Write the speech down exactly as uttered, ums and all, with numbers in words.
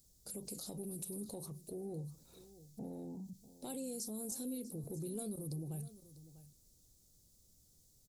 그렇게 가보면 좋을 것 같고, 어, 파리에서 한 삼 일 보고 밀라노로 넘어갈